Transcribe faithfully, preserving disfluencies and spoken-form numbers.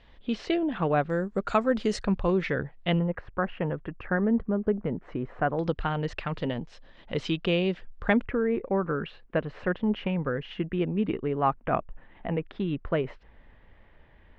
He soon, however, recovered his composure, and an expression of determined malignancy settled upon his countenance, as he gave peremptory orders that a certain chamber should be immediately locked up, and the key placed